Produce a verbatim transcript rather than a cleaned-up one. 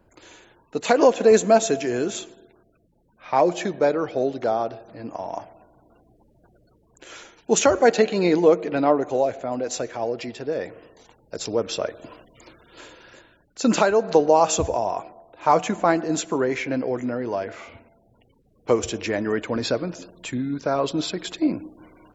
The title of today's message is How to Better Hold God in Awe. We'll start by taking a look at an article I found at Psychology Today. That's a website. It's entitled The Loss of Awe, How to Find Inspiration in Ordinary Life, posted January twenty-seventh, two thousand sixteen.